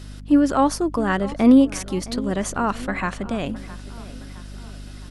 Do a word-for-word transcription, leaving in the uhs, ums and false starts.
He was also glad of any excuse to let us off for half a day.